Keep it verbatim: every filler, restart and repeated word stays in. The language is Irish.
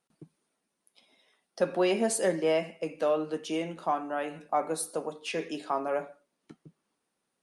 Tá buíochas ar leith ag dul le Jane Conroy agus do mhuintir íchannaire.